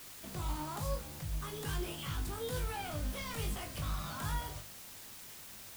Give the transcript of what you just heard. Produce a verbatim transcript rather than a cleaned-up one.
Ball? I'm running out on the road. There is a car.